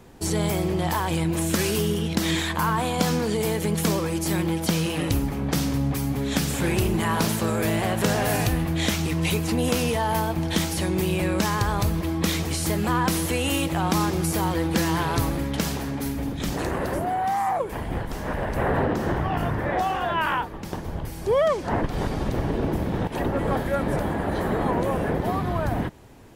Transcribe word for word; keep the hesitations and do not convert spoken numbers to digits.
And I am free, I am living for eternity. Free now, forever. You picked me up, turned me around. You set my feet on solid ground. Woo!